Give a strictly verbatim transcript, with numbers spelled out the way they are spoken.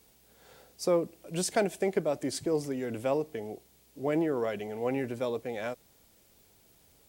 So just kind of think about these skills that you're developing when you're writing and when you're developing apps.